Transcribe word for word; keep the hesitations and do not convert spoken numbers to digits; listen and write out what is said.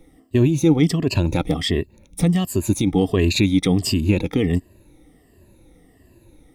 有一些维州的厂家表示，参加此次进博会是一种企业的个人